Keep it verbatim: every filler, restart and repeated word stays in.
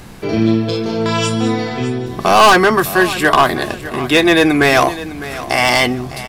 Oh, I remember first drawing it and getting it in the mail. And